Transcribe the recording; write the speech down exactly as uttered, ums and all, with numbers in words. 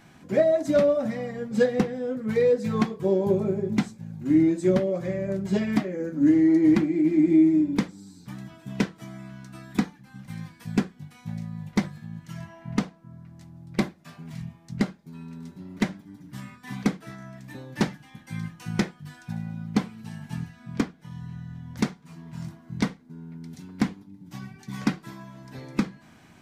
Raise your hands and raise your voice. Raise your hands and raise.